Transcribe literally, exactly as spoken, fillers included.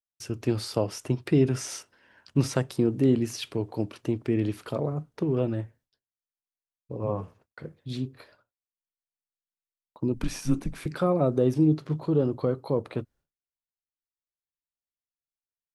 Eu tenho só os temperos no saquinho deles. Tipo, eu compro tempero e ele fica lá à toa, né? Ó, fica a dica. Quando eu preciso, eu tenho que ficar lá dez minutos procurando qual é qual, porque